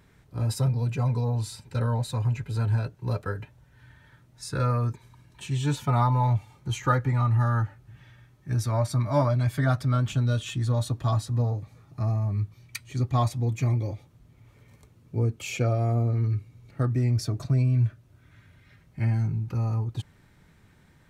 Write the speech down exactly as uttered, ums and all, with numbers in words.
uh, Sunglow Jungles that are also one hundred percent het leopard. So she's just phenomenal. The striping on her is awesome. Oh, and I forgot to mention that she's also possible, um, she's a possible jungle, which um, her being so clean and uh, with the